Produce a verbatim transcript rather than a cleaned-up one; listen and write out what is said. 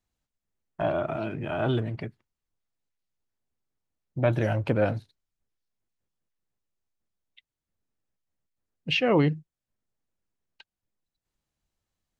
آه، اقل من كده. بدري عن كده يعني. مش قوي.